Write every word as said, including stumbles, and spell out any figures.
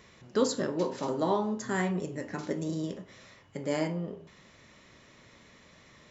those who have worked for a long time in the company and then